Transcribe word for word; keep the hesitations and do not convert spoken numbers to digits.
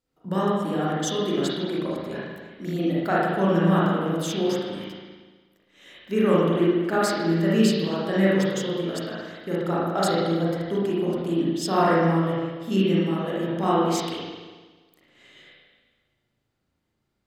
Baltian sotilastukikohtia, mihin kaikki kolme maata olivat suostuneet. Viroon tuli kaksikymmentäviisituhatta neuvostosotilasta, jotka asettuivat tukikohtiin Saarenmaalle, Hiidenmaalle ja Paldiskiin.